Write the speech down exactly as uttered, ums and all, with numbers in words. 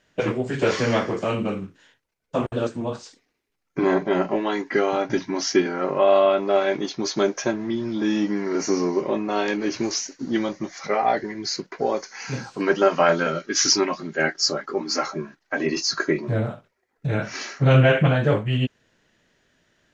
Dann rufe ich das schnell mal kurz an, dann haben wir das gemacht. Ja, ja, oh mein Gott, ich muss hier, oh nein, ich muss meinen Termin legen, das ist so, oh nein, ich muss jemanden fragen im Support. Und mittlerweile ist es nur noch ein Werkzeug, um Sachen erledigt zu kriegen. Ja, ja. Und dann merkt man eigentlich auch, wie